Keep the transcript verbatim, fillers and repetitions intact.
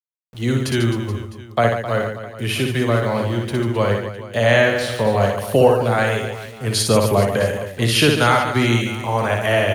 YouTube, like like it should be like on YouTube, like ads for like Fortnite and stuff like that. It should not be on an ad.